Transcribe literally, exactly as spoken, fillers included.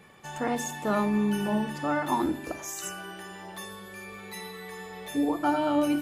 Press the motor on plus. Wow,